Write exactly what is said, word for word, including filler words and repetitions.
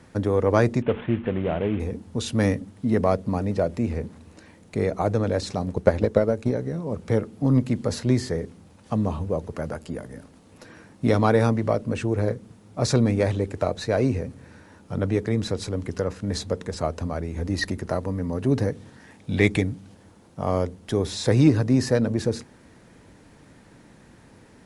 जो रवायती तफसीर चली आ रही है उसमें ये बात मानी जाती है कि आदम अलैहिस्सलाम को पहले पैदा किया गया और फिर उनकी पसली से अम्मा हव्वा को पैदा किया गया। ये हमारे यहाँ भी बात मशहूर है, असल में यह अहले किताब से आई है, नबी करीम सल्लल्लाहु अलैहि वसल्लम की तरफ निस्बत के साथ हमारी हदीस की किताबों में मौजूद है। लेकिन जो सही हदीस है नबी सल्लल्लाहु अलैहि वसल्लम